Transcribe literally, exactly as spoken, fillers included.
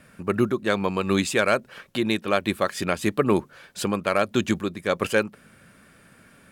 Penduduk yang memenuhi syarat kini telah divaksinasi penuh, sementara tujuh puluh tiga persen